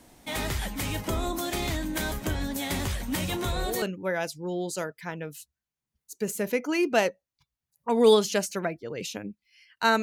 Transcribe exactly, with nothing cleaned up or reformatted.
And whereas rules are kind of specifically, but a rule is just a regulation. Um,